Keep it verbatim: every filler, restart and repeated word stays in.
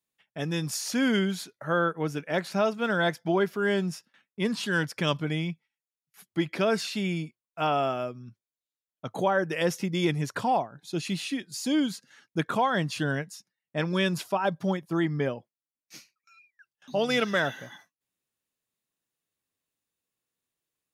and then sues her, was it ex-husband or ex-boyfriend's insurance company because she um, acquired the S T D in his car. So she sh- sues the car insurance and wins five point three mil. Only in America.